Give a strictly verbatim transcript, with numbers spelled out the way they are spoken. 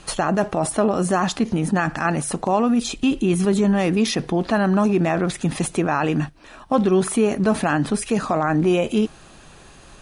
sada postalo zaštitni znak Ane Sokolović i izvođeno je više puta na mnogim evropskim festivalima, od Rusije do Francuske, Holandije i